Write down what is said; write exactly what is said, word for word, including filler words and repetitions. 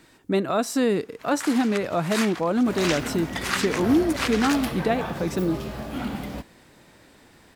Men også, også det her med at have nogle rollemodeller til, til unge kvinder i dag, for eksempel.